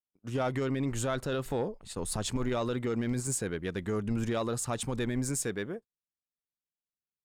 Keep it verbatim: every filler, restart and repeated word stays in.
rüya görmenin güzel tarafı o. İşte o saçma rüyaları görmemizin sebebi ya da gördüğümüz rüyalara saçma dememizin sebebi